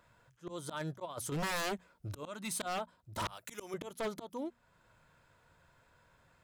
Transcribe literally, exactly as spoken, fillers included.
इतलो जाणटो आसूनय दर दिसा धा किलोमीटर चलता तूं?